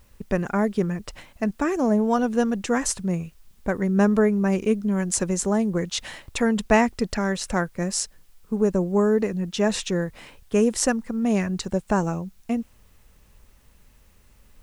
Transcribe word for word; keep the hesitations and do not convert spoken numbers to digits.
an argument, and finally one of them addressed me, but remembering my ignorance of his language, turned back to Tarstarchus, who with a word and a gesture gave some command to the fellow, and